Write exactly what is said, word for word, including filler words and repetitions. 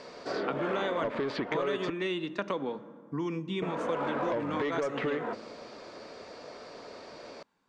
Abdoulaye Wade orejo leydi tatobo lundimo fodde duuɓi nogas